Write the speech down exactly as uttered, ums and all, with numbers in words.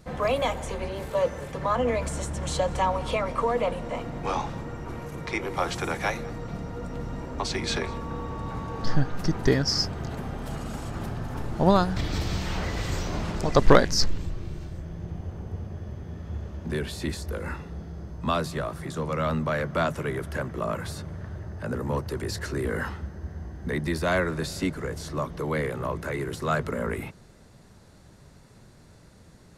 Brain activity, but the monitoring system shut down. We can't record anything. Well, keep me posted, okay? I'll see you soon. Que tenso. Vamos lá. Volta pro Edson. Dear sister, Masyaf is overrun by a battery of Templars, and their motive is clear. They desire the secrets locked away in Altair's library.